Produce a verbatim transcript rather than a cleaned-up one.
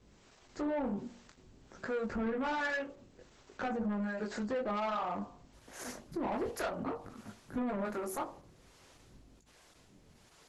좀 그 결말까지 가는 그 주제가 좀 아쉽지 않나? 그런 거 마음에 들었어?